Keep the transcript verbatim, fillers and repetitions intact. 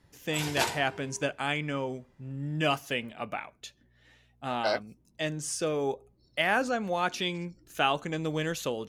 thing that happens that I know nothing about. Um, okay. And so as I'm watching Falcon and the Winter Soldier,